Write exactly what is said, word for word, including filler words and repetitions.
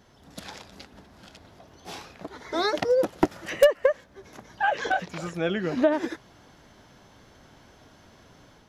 Du er så snäll, Hugo.